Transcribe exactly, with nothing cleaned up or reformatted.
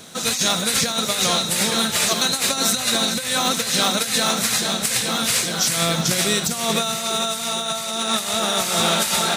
شهر کربلا آقا نفس زدن به یاد شهر کربلا شب که بیتابد